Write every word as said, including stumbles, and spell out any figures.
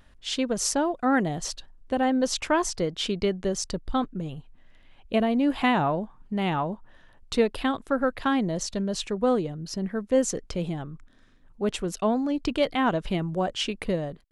She was so earnest that I mistrusted she did this to pump me, and I knew how, now, to account for her kindness to Mister Williams in her visit to him, which was only to get out of him what she could.